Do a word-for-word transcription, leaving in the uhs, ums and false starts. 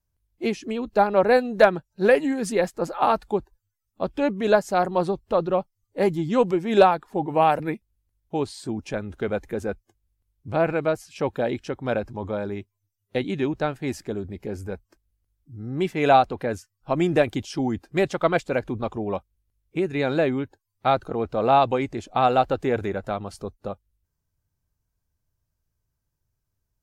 És miután a rendem legyőzi ezt az átkot, a többi leszármazottadra egy jobb világ fog várni. Hosszú csend következett. Barnabas sokáig csak merett maga elé. Egy idő után fészkelődni kezdett. Miféle átok ez, ha mindenkit sújt? Miért csak a mesterek tudnak róla? Adrian leült, átkarolta a lábait, és állát a térdére támasztotta.